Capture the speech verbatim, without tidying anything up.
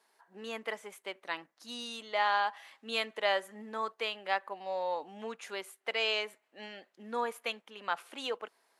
mientras esté tranquila, mientras no tenga como mucho estrés, mm, no esté en clima frío, porque